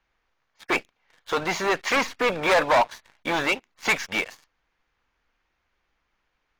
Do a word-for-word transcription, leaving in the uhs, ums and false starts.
speed. So this is a three speed gearbox using six gears.